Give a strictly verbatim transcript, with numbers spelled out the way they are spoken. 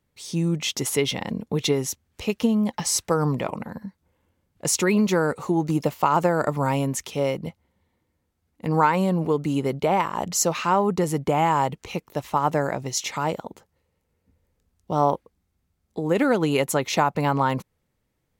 huge decision, which is picking a sperm donor, a stranger who will be the father of Ryan's kid. And Ryan will be the dad, so how does a dad pick the father of his child? Well, literally, it's like shopping online.